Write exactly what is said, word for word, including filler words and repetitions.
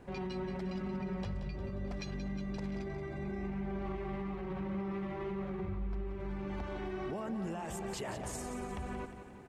One last chance.